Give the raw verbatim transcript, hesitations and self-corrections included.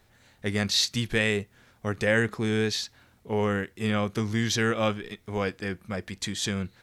against Stipe or Derek Lewis or, you know, the loser of what, it might be too soon,